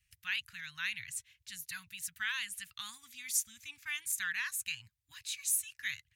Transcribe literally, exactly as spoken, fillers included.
Bite clear aligners. Just don't be surprised if all of your sleuthing friends start asking, what's your secret?